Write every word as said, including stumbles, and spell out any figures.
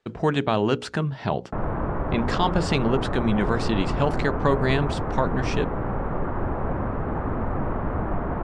supported by Lipscomb Health, encompassing Lipscomb University's healthcare programs, partnership,